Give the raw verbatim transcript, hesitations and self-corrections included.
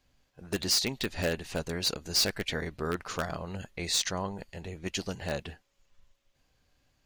The distinctive head feathers of the secretary bird crown a strong and a vigilant head.